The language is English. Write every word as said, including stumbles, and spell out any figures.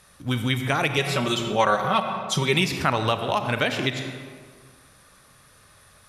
We've, we've got to get some of this water up so it needs to kind of level up, and eventually it's